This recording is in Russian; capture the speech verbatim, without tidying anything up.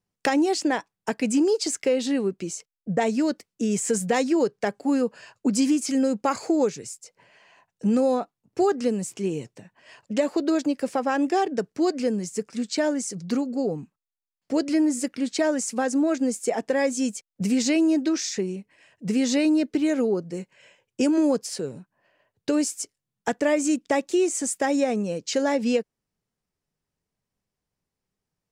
Конечно, академическая живопись дает и создает такую удивительную похожесть. Но подлинность ли это? Для художников авангарда подлинность заключалась в другом. Подлинность заключалась в возможности отразить движение души, движение природы, эмоцию. То есть отразить такие состояния человека,